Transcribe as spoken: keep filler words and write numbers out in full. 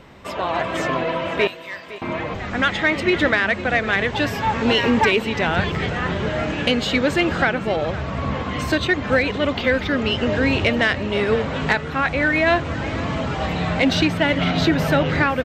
spot being here. I'm not trying to be dramatic, but I might have just meeting Daisy Duck, and she was incredible. Such a great little character meet and greet in that new Epcot area. And she said she was so proud of